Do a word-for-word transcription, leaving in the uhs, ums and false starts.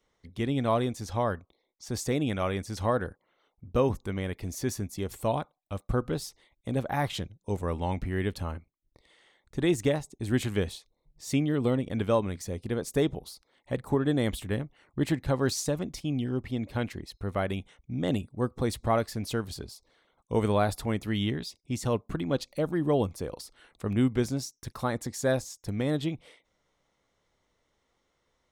Getting an audience is hard. Sustaining an audience is harder. Both demand a consistency of thought, of purpose, and of action over a long period of time. Today's guest is Richard Vish, Senior Learning and Development Executive at Staples. Headquartered in Amsterdam, Richard covers seventeen European countries, providing many workplace products and services. Over the last twenty-three years, he's held pretty much every role in sales, from new business to client success to managing